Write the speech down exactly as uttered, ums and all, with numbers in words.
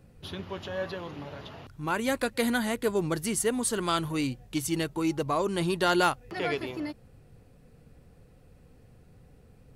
पहुंचाया जाए और मारा जाए। मारिया का कहना है कि वो मर्जी से मुसलमान हुई, किसी ने कोई दबाव नहीं डाला।